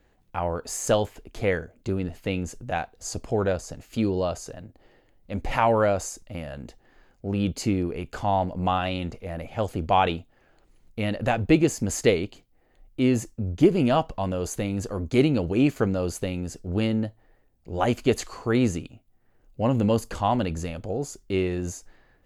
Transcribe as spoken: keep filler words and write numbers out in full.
our self-care, doing the things that support us and fuel us and empower us and lead to a calm mind and a healthy body. And that biggest mistake is giving up on those things or getting away from those things when life gets crazy. One of the most common examples is